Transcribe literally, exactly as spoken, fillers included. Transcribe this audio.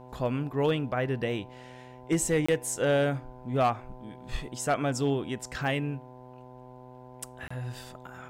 kommen. Growing by the Day ist ja jetzt, äh, ja, ich sag mal so, jetzt kein, äh,